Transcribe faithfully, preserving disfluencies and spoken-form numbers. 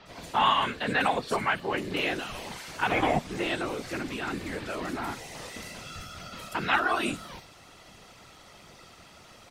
Um, and then also my boy Nano. I don't know if Nano is going to be on here, though, or not. I'm not really